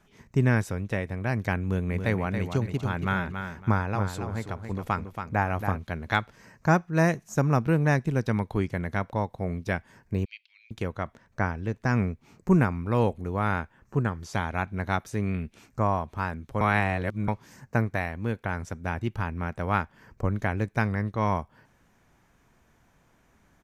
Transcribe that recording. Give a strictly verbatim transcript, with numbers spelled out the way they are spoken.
ที่น่าสนใจทางด้านการเมืองในไต้หวันในช่วงที่ผ่านมามาเล่าสู่ให้กับคุณผู้ฟังได้รับฟังกันนะครับครับและสำหรับเรื่องแรกที่เราจะมาคุยกันนะครับก็คงจะหนีไม่พ้นเกี่ยวกับการเลือกตั้งผู้นำโลกหรือว่าผู้นำสหรัฐนะครับซึ่งก็ผ่านพ้นไปแล้วตั้งแต่เมื่อกลางสัปดาห์ที่ผ่านมาแต่ว่าผลการเลือกตั้งนั้นก็